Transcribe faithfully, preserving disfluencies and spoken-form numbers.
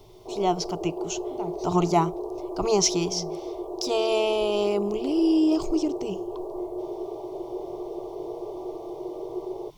χιλιάδες κατοίκους, τα χωριά. Καμία σχέση. Mm. Και μου λέει έχουμε γιορτή.